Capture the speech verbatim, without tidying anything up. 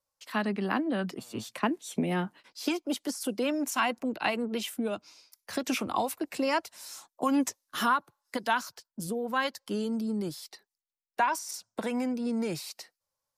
gerade gelandet. Ich, ich kann nicht mehr. Ich hielt mich bis zu dem Zeitpunkt eigentlich für kritisch und aufgeklärt und habe gedacht, so weit gehen die nicht. Das bringen die nicht.